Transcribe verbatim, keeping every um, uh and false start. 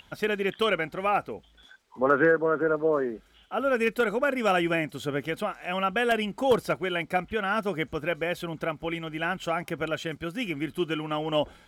Buonasera direttore, ben trovato. Buonasera, buonasera a voi. Allora direttore, come arriva la Juventus? Perché insomma è una bella rincorsa quella in campionato che potrebbe essere un trampolino di lancio anche per la Champions League in virtù dell'uno a uno